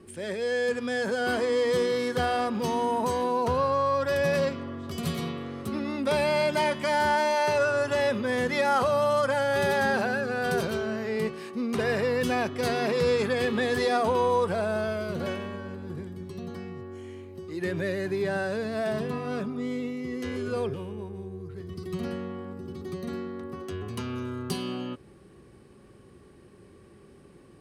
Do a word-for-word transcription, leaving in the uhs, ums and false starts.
Enfermedades de amores, ven acá de media hora, ven acá de media hora y de media mi dolor.